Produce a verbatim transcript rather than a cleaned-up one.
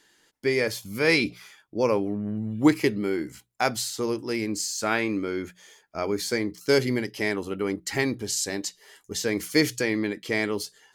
B S V, what a wicked move. Absolutely insane move. Uh, we've seen thirty-minute candles that are doing ten percent. We're seeing fifteen-minute candles